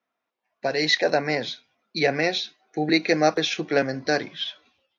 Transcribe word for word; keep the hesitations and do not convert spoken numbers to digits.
Apareix cada mes i, a més, publica mapes suplementaris.